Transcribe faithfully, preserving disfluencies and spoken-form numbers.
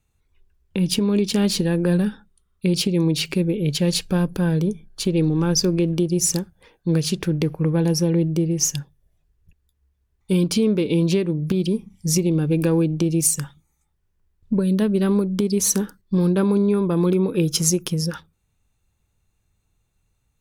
Ekimuli kya kiragala ekiri mu kikebe ekya kipaapaali kiri mu maaso g'eddirisa nga kitudde ku lubalaza lw'eddirisa. Entimbe enjeru bbiri ziri mabega w'eddirisa. Bwe ndabira mu ddirisa, munda mu nnyumba mulimu ekizikiza.